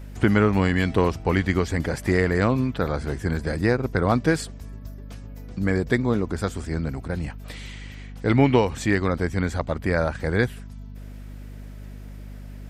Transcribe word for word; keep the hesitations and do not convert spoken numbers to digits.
Primeros movimientos políticos en Castilla y León tras las elecciones de ayer, pero antes me detengo en lo que está sucediendo en Ucrania. El mundo sigue con atención esa partida de ajedrez